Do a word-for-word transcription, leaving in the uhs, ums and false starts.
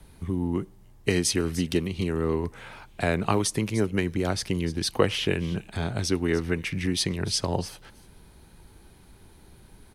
who is your vegan hero? And I was thinking of maybe asking you this question uh, as a way of introducing yourself.